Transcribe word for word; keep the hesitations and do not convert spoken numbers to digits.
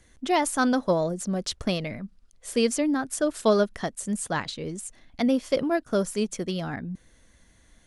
Dress on the whole is much plainer. Sleeves are not so full of cuts and slashes, and they fit more closely to the arm.